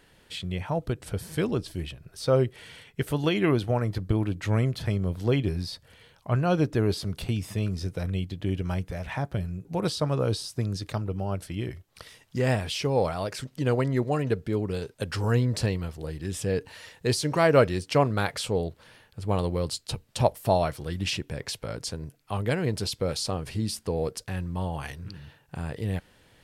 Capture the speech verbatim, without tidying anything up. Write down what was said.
You help it fulfill its vision. So if a leader is wanting to build a dream team of leaders, I know that there are some key things that they need to do to make that happen. What are some of those things that come to mind for you? Yeah, sure, Alex. You know, when you're wanting to build a, a dream team of leaders, there, there's some great ideas. John Maxwell is one of the world's t- top five leadership experts, and I'm going to intersperse some of his thoughts and mine mm. uh, in our